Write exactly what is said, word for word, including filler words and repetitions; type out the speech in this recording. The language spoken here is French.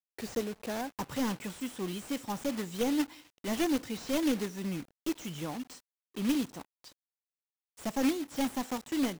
que c'est le cas. Après un cursus au lycée français de Vienne, la jeune Autrichienne est devenue étudiante et militante. Sa famille tient sa fortune